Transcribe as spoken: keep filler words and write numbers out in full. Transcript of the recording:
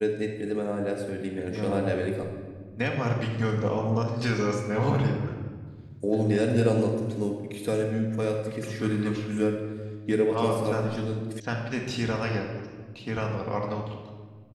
Reddetmedi ben hala söyleyeyim yani. Şu an Ya hala beni kan. ne var Bingöl'de Allah'ın cezası ne var ya? Oğlum neler neler anlattım sana. İki tane büyük fay hattı kesip Dur şöyle demiş dur. güzel. Yere batan Tamam sen sarnıcının sen bir de Tiran'a gel. Tiran var Arnavutluk.